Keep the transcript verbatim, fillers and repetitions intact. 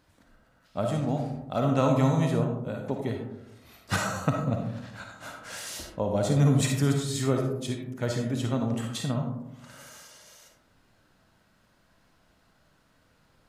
아주 뭐 아름다운 경험이죠. 네, 꽃게. 어, 맛있는 음식 드시고 가시는데 제가 너무 좋지나?